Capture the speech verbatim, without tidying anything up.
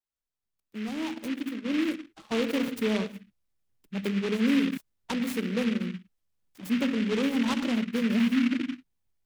انما انت تديني حريه الاختيار، ما تجبرنيش البس الدنيا، بس انت تجبريني انا هكره الدنيا